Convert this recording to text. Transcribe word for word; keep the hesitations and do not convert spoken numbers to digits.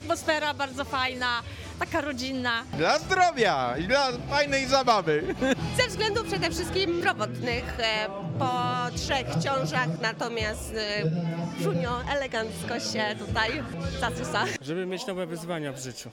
Atmosfera bardzo fajna, taka rodzinna. Dla zdrowia i dla fajnej zabawy. Ze względów przede wszystkim zdrowotnych. Po trzech ciążach, natomiast Żunio elegancko się tutaj zasysa. Żeby mieć nowe wyzwania w życiu.